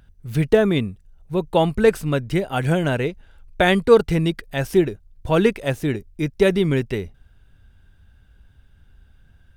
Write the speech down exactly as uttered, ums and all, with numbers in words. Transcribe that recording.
Vitamin व complex मध्ये आढळणारे पॅन्टोर्थेनिक ॲसिड, फॉलिक ॲसिड इत्यादी मिळते.